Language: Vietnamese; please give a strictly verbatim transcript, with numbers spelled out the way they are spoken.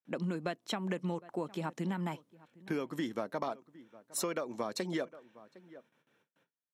động nổi bật trong đợt một của kỳ họp thứ năm này. Thưa quý vị và các bạn, sôi động và trách nhiệm.